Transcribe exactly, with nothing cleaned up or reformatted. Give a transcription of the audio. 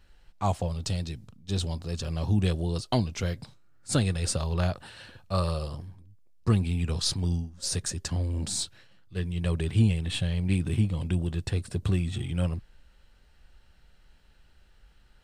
off on a tangent. Just want to let y'all know who that was on the track, singing their soul out, uh, bringing you those smooth, sexy tones, letting you know that he ain't ashamed either. He gonna do what it takes to please you. You know what I'm